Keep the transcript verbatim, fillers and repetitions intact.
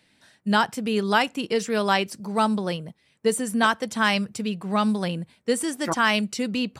not to be like the Israelites grumbling. This is not the time to be grumbling. This is the time to be